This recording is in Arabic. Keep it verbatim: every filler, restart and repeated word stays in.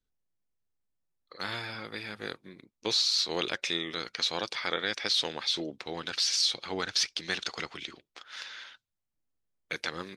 آه بي- بي- بص، هو الاكل كسعرات حراريه تحسه محسوب، هو نفس الس... هو نفس الكميه اللي بتاكلها كل يوم. آه، تمام.